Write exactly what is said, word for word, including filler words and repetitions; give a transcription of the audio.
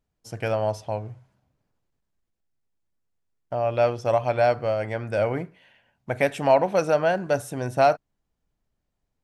بس كده مع اصحابي. اه لا، بصراحة لعبة جامدة قوي. ما كانتش معروفة زمان بس من ساعة.